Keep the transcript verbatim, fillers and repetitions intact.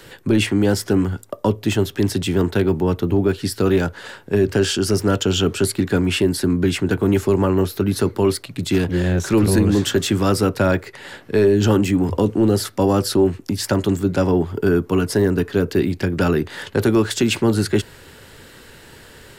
Byliśmy miastem od tysiąc pięćset dziewiątego, była to długa historia. Też zaznaczę, że przez kilka miesięcy byliśmy taką nieformalną stolicą Polski, gdzie Jest, król Zygmunt trzeci Waza tak rządził od, u nas w pałacu i stamtąd wydawał polecenia, dekrety i tak dalej. Dlatego chcieliśmy odzyskać